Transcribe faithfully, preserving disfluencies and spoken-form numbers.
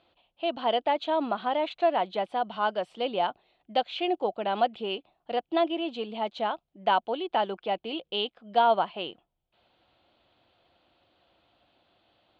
हे भारताच्या महाराष्ट्र राज्याचा भाग असलेल्या दक्षिण कोकणामध्ये रत्नागिरी जिल्ह्याच्या दापोली तालुक्यातील एक गाव आहे.